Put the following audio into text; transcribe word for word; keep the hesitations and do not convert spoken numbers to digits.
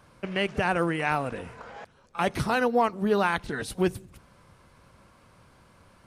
make that a reality. I kind of want real actors with